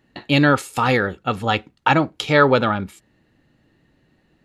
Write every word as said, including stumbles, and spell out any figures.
inner fire of like, I don't care whether I'm